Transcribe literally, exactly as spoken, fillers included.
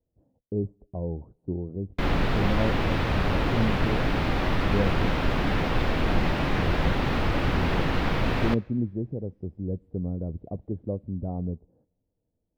ist auch so richtig genau ich bin mir ziemlich sicher, dass das letzte Mal, da habe ich abgeschlossen damit,